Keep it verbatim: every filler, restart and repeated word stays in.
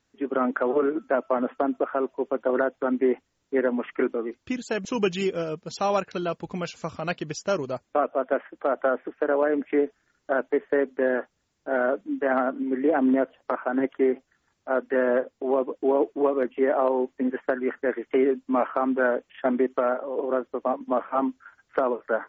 جبران کول د افغانستان په خلکو په دولت باندې ډېر مشکل به وي. پیر صاحب څو بجې ساه ورکړله په کومه شفاخانه کې بستر و ده؟ په تاسو سره وایم چې پیر صاحب د ملي امنیت شفاخانه کې د اوه بجې او پنځه څلوېښت دقیقې ماښام د شنبې په ورځ په ماښام ساه ورکړه.